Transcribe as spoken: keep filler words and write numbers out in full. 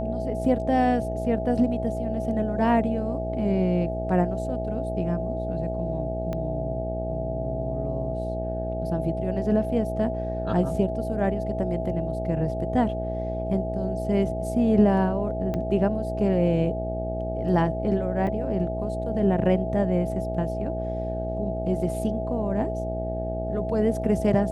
no sé, ciertas, ciertas limitaciones en el horario eh, para nosotros, digamos, o sea, como, como, como los, los anfitriones de la fiesta. Ajá. Hay ciertos horarios que también tenemos que respetar. Entonces, sí, la, digamos que la, el horario, el costo de la renta de ese espacio es de cinco horas, lo puedes crecer hasta